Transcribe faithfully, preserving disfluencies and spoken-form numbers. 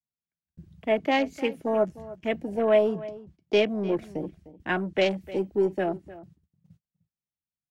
Rhedais i ffwrdd heb ddweud dim wrthi am beth ddigwyddodd.